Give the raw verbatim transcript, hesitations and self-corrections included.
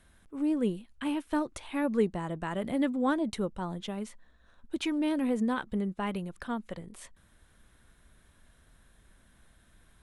Really, I have felt terribly bad about it and have wanted to apologize, but your manner has not been inviting of confidence.